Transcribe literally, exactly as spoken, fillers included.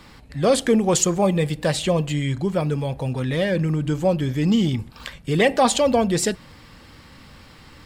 Lorsque nous recevons une invitation du gouvernement congolais, nous nous devons de venir. Et l'intention donc de cette